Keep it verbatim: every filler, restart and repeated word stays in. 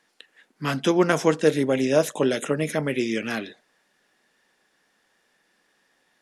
Mantuvo una fuerte rivalidad con la Crónica Meridional.